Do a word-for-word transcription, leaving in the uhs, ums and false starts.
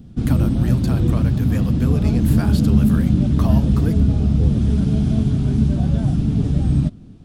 Count on real-time product availability and fast delivery. Call, click.